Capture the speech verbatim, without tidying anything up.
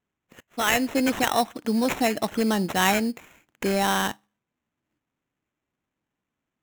Vor allem finde ich ja auch, du musst halt auch jemand sein, der